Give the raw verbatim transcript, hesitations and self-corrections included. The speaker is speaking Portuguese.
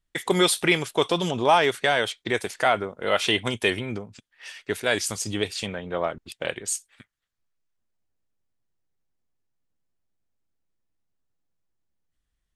E ficou meus primos, ficou todo mundo lá, e eu falei, ah, eu acho que queria ter ficado. Eu achei ruim ter vindo. Eu falei, ah, eles estão se divertindo ainda lá de férias.